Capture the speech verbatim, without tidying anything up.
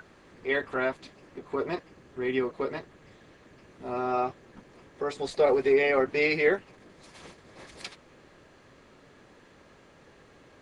aircraft equipment, radio equipment. Uh, first we'll start with the A R B here.